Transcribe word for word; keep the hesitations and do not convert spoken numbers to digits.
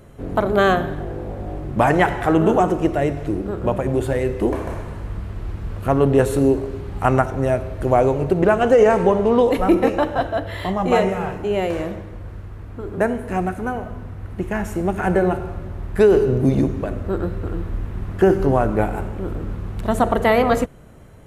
Pernah. Banyak. Kalau dulu waktu kita itu, hmm. bapak ibu saya itu, kalau dia suruh anaknya ke warung itu bilang aja ya, bon dulu nanti mama bayar. Iya, iya. Dan karena kenal dikasih, maka adalah keguyuban, kekeluargaan. Rasa percaya masih